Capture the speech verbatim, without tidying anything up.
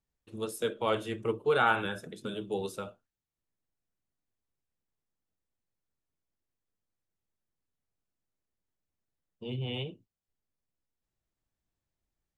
que você pode procurar, né? Essa questão de bolsa. Uhum.